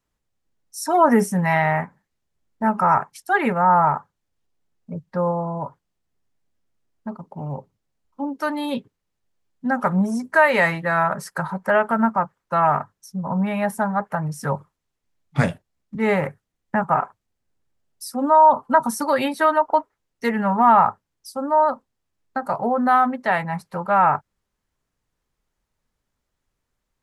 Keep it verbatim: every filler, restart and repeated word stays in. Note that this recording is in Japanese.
そうですね。なんか、一人は、えっと、なんかこう、本当になんか短い間しか働かなかった、そのお土産屋さんがあったんですよ。はい。で、なんか、その、なんかすごい印象に残ってるのは、その、なんかオーナーみたいな人が、